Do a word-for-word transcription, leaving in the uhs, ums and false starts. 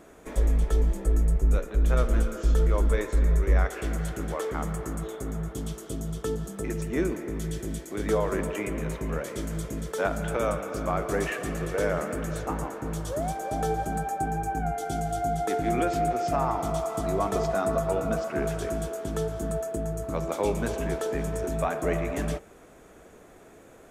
that determines your basic reactions to what happens. It's you, with your ingenious brain, that turns vibrations of air into sound. If you listen to sound, you understand the whole mystery of things, because the whole mystery of things is vibrating in it.